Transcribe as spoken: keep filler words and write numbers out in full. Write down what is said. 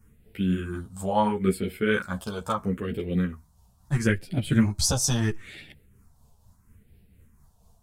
puis voir de ce fait à quelle étape on peut intervenir. Exact, absolument. Puis ça, c'est...